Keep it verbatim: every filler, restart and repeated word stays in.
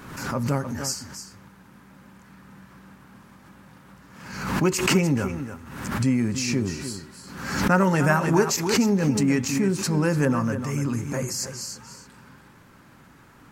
of darkness? Which kingdom do you choose? Not only that, which kingdom do you choose to live in on a daily basis?